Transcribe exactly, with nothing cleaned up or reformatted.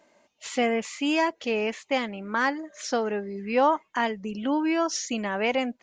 Se decía que este animal sobrevivió al diluvio sin haber entrado